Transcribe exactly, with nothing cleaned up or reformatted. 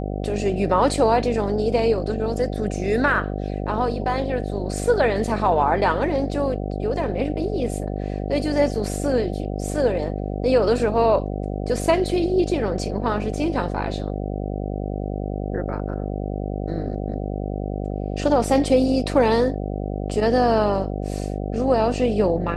就是羽毛球啊这种，你得有的时候得组局嘛，然后一般是组四个人才好玩，两个人就有点没什么意思，所以就得组四个局四个人。那有的时候就三缺一这种情况是经常发生，是吧？嗯，说到三缺一，突然觉得如果要是有麻